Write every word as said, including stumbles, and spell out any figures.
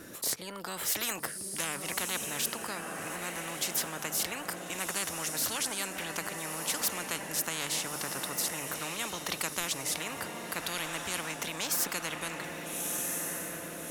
Слингов. Слинг, да, великолепная штука. Надо научиться мотать слинг. Иногда это может быть сложно. Я, например, так и не научился мотать настоящий вот этот вот слинг. Но у меня был трикотажный слинг, который на первые три месяца, когда ребенок